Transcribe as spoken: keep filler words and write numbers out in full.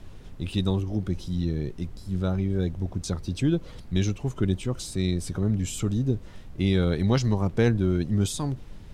et qui est dans ce groupe et qui, euh, et qui va arriver avec beaucoup de certitude. Mais je trouve que les Turcs, c'est, c'est quand même du solide. Et, euh, et moi, je me rappelle, de, il me semble